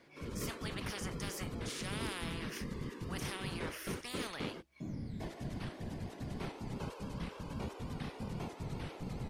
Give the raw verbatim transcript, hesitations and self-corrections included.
simply because it doesn't jive with how you're feeling.